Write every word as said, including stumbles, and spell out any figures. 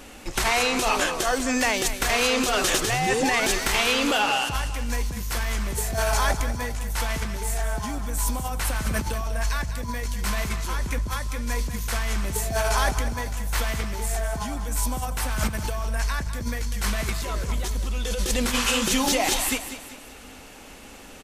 Came up, first name, famous, last name, aim up. I can make you famous, I can make you famous. You've been small time and darling, I can make you major. I can, I can make you famous, I can make you famous. You've been small time and darling, I can make you major. I can put a little bit of me in you. Yeah.